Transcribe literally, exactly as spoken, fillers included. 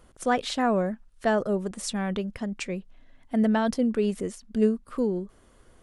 A slight shower fell over the surrounding country, and the mountain breezes blew cool.